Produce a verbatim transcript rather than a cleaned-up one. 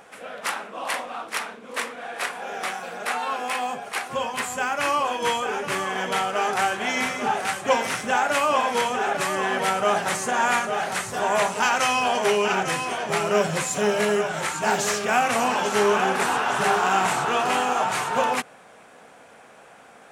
لشکر آورده زهرا